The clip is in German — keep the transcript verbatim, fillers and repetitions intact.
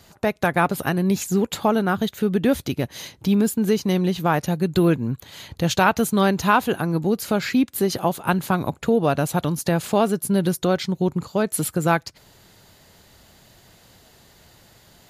Da gab es eine nicht so tolle Nachricht für Bedürftige. Die müssen sich nämlich weiter gedulden. Der Start des neuen Tafelangebots verschiebt sich auf Anfang Oktober. Das hat uns der Vorsitzende des Deutschen Roten Kreuzes gesagt.